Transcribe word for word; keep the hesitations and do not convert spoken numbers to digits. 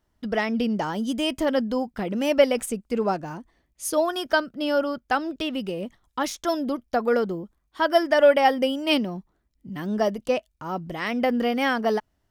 ಬ್ರ್ಯಾಂಡಿಂದ ಇದೇ ಥರದ್ದು ಕಡ್ಮೆ ಬೆಲೆಗ್ ಸಿಗ್ತಿರುವಾಗ ಸೋನಿ ಕಂಪ್ನಿಯೋರು ತಮ್ ಟಿವಿಗೆ ಅಷ್ಟೊಂದ್ ದುಡ್ಡ್ ತಗೊಳೋದು ಹಗಲ್ ದರೋಡೆ ಅಲ್ದೇ ಇನ್ನೇನು! ನಂಗದ್ಕೆ ಆ ಬ್ರಾಂಡಂದ್ರೇನೇ ಆಗಲ್ಲ.